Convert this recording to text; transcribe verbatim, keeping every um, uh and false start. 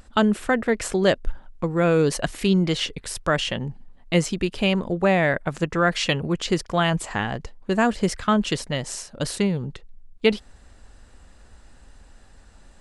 On Frederick's lip arose a fiendish expression, as he became aware of the direction which his glance had, without his consciousness, assumed. Yet